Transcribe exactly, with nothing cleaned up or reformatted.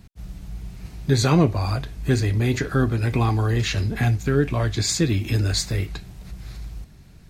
Nizamabad is a major urban agglomeration and third largest city in the state.